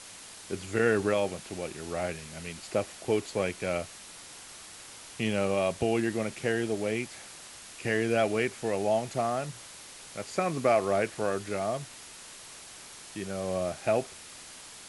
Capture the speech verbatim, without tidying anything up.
that's very relevant to what you're writing. I mean, stuff, quotes like, uh, you know, uh, bull, you're going to carry the weight, carry that weight for a long time. That sounds about right for our job. You know, uh, help,